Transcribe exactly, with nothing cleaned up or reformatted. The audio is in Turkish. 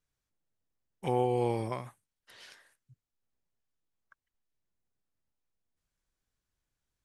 Oo.